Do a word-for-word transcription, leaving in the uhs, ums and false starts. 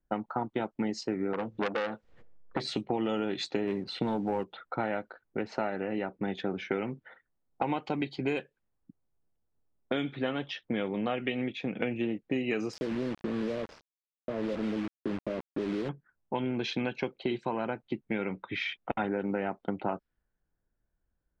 Ben kamp yapmayı seviyorum ya da kış sporları işte snowboard, kayak vesaire yapmaya çalışıyorum. Ama tabii ki de ön plana çıkmıyor bunlar. Benim için öncelikli yazı sevdiğim için yaz aylarında gittiğim tatil oluyor. Onun dışında çok keyif alarak gitmiyorum kış aylarında yaptığım tatil.